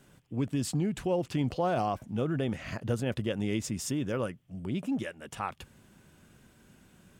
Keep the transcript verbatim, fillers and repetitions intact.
with this new twelve-team playoff, Notre Dame ha- doesn't have to get in the A C C. They're like, we can get in the top. T-